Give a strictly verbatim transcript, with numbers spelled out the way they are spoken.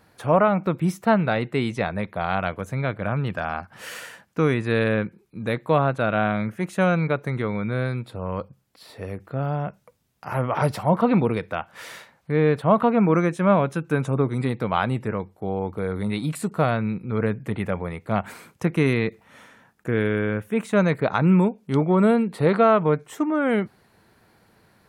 저랑 또 비슷한 나이대이지 않을까라고 생각을 합니다. 또 이제 내꺼 하자랑 픽션 같은 경우는 저 제가 아, 아 정확하게 모르겠다. 그 정확하게 모르겠지만 어쨌든 저도 굉장히 또 많이 들었고 그 굉장히 익숙한 노래들이다 보니까 특히 그 픽션의 그 안무 요거는 제가 뭐 춤을